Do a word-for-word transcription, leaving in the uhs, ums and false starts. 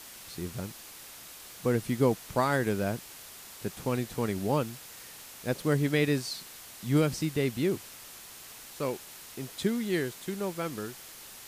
It's the event. But if you go prior to that, to twenty twenty-one, that's where he made his U F C debut. So in two years, two Novembers,